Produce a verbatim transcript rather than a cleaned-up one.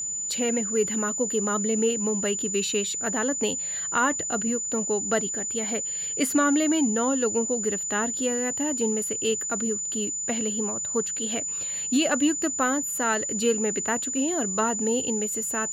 छह में हुए धमाकों के मामले में मुंबई की विशेष अदालत ने आठ अभियुक्तों को बरी कर दिया है। इस मामले में नौ लोगों को गिरफ्तार किया गया था, जिनमें से एक अभियुक्त की पहले ही मौत हो चुकी है। ये अभियुक्त पांच साल जेल में बिता चुके हैं और बाद में इनमें से सात